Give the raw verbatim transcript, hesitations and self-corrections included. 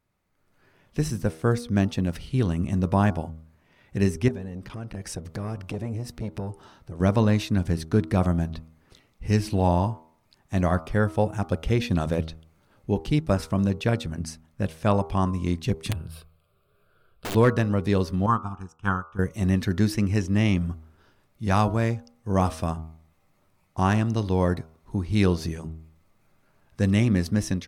This is the first mention of healing in the Bible. It is given in context of God giving his people the revelation of his good government. His law, and our careful application of it, will keep us from the judgments that fell upon the Egyptians. The Lord then reveals more about his character in introducing his name, Yahweh Rapha. I am the Lord who heals you. The name is misinterpreted